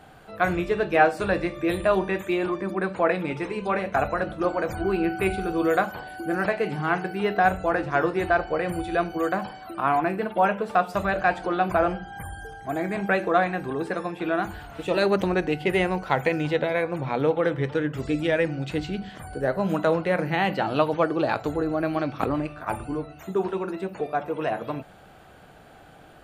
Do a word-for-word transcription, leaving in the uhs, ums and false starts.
কারণ নিচে তো গ্যাস জ্বলে, যে তেলটা উঠে তেল উঠে পুরো পড়ে মেঝেতেই পড়ে, তারপরে ধুলো পড়ে, পুরো এঁটে ছিল ধুলোটা। যেন ওটাকে ঝাঁট দিয়ে তারপরে ঝাড়ু দিয়ে তারপরে মুছলাম পুরোটা। আর অনেকদিন পর একটু সাফ সাফাইয়ের কাজ করলাম, কারণ অনেকদিন প্রায় করা হয় না, ধুলো সেরকম ছিল না। তো চলো একবার তোমাদের দেখিয়ে দিই, একদম খাটের নিচেটা একদম ভালো করে ভেতরে ঢুকে গিয়ে আরে মুছেছি। তো দেখো মোটামুটি, আর হ্যাঁ জানলা কপাটগুলো এত পরিমাণে মানে ভালো নেই, কাঠগুলো ফুটো ফুটো করে দিচ্ছে পোকাতেগুলো একদম।